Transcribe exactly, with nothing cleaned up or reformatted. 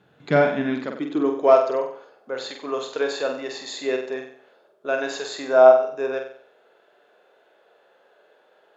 En el capítulo cuatro, versículos trece al diecisiete, la necesidad de